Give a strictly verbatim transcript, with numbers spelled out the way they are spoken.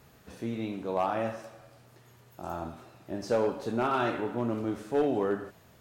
defeating Goliath. Um, and so tonight we're going to move forward